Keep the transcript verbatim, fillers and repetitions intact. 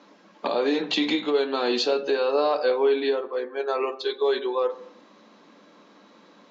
Adin txikikoena izatea da egoiliar baimena lortzeko hirugarren.